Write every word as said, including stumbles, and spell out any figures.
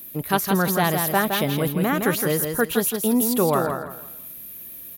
and customer satisfaction with mattresses purchased in-store.